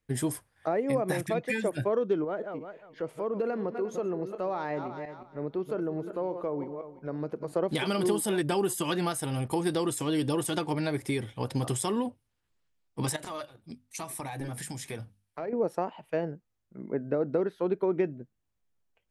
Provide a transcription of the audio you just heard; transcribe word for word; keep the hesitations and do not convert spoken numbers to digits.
نشوف. ايوه، انت ما ينفعش هتنقذنا. تشفره دلوقتي. شفره ده لما توصل لمستوى عالي، لما توصل لمستوى قوي، لما تبقى يا صرفت عم لما توصل فلوس. للدوري السعودي مثلا، انا قوة الدوري السعودي، الدوري السعودي اقوى مننا بكتير، لو ما توصل له يبقى ساعتها شفر عادي، ما فيش مشكلة. ايوه صح فعلا. الد- الدوري السعودي قوي جدا.